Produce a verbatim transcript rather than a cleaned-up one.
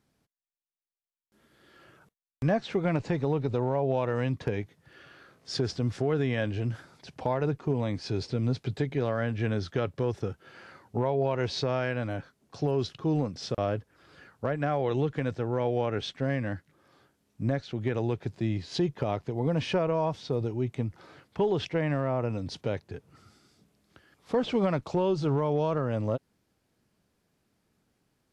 Next, we're going to take a look at the raw water intake system for the engine. It's part of the cooling system. This particular engine has got both a raw water side and a closed coolant side. Right now we're looking at the raw water strainer. Next we'll get a look at the seacock that we're going to shut off so that we can pull the strainer out and inspect it. First we're going to close the raw water inlet.